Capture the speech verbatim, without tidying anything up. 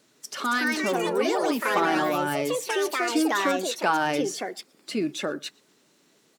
Time, Time to, to really finalize, finalize two church guys. Two church, two church